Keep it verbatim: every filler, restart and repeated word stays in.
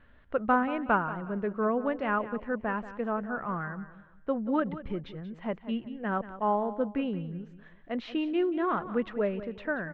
But by and by, when the girl went out with her basket on her arm, the wood pigeons had eaten up all the beans, and she knew not which way to turn.